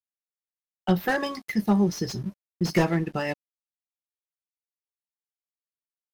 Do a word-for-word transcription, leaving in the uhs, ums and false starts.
Affirming Catholicism is governed by a